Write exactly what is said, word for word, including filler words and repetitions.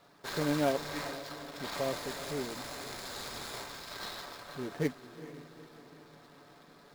Coming up the plastic tube. So you take